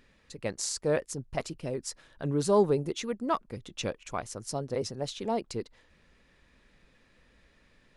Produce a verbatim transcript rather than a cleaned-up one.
against skirts and petticoats, and resolving that she would not go to church twice on Sundays unless she liked it.